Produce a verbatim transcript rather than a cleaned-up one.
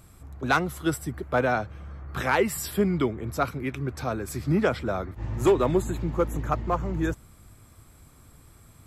langfristig bei der Preisfindung in Sachen Edelmetalle sich niederschlagen. So, da musste ich einen kurzen Cut machen. Hier ist